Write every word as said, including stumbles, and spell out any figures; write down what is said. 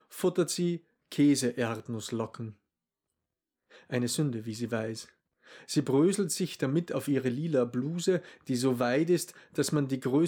futtert sie Käse-Erdnusslocken. Eine Sünde, wie sie weiß. Sie bröselt sich damit auf ihre lila Bluse, die so weit ist, dass man die Größe